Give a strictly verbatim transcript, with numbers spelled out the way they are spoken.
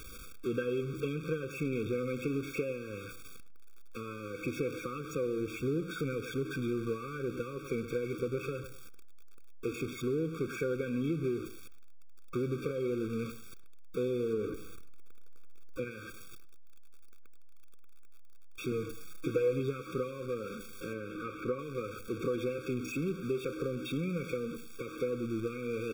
E daí entra, assim, geralmente eles querem uh, que você faça o fluxo, né, o fluxo de usuário e tal, que você entregue todo essa, esse fluxo, que você organize tudo para eles, né. Ou, é, que, que daí ele já aprova, é, aprova o projeto em si, deixa prontinho, né, que é o papel do designer